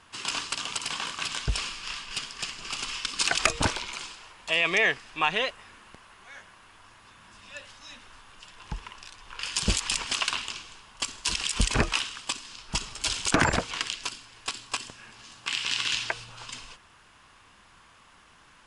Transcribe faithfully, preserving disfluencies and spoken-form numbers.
Hey, Amir, my hit?